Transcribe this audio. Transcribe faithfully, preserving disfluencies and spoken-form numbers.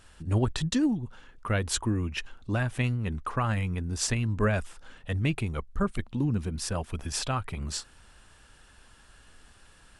"Know what to do!" cried Scrooge, laughing and crying in the same breath, and making a perfect loon of himself with his stockings.